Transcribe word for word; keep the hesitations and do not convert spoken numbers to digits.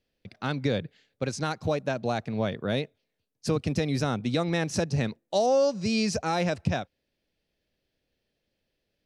Like, I'm good. But it's not quite that black and white, right? So it continues on. The young man said to him, all these I have kept.